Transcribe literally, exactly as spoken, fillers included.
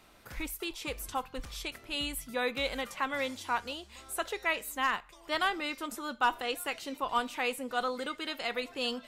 Crispy chips topped with chickpeas, yogurt and a tamarind chutney. Such a great snack. Then I moved onto the buffet section for entrees and got a little bit of everything.